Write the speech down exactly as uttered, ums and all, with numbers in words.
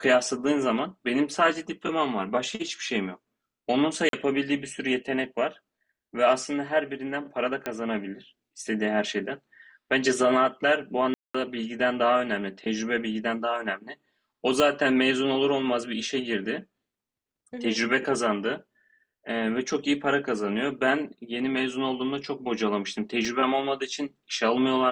kıyasladığın zaman benim sadece diplomam var. Başka hiçbir şeyim yok. Onunsa yapabildiği bir sürü yetenek var. Ve aslında her birinden para da kazanabilir. İstediği her şeyden. Bence zanaatler bu anda bilgiden daha önemli. Tecrübe bilgiden daha önemli. O zaten mezun olur olmaz bir işe girdi. Hı hı. Tecrübe kazandı. Ee, ve çok iyi para kazanıyor. Ben yeni mezun olduğumda çok bocalamıştım. Tecrübem olmadığı için işe almıyorlar.